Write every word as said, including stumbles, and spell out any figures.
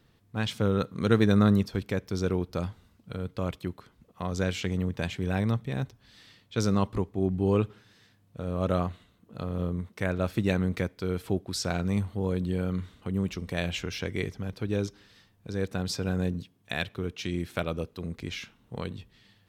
Másfelől röviden annyit, hogy kétezer óta tartjuk az elsősegélynyújtás világnapját, és ezen apropóból arra kell a figyelmünket fókuszálni, hogy, hogy nyújtsunk elsősegélyt, mert hogy ez, ez értelemszerűen egy erkölcsi feladatunk is, hogy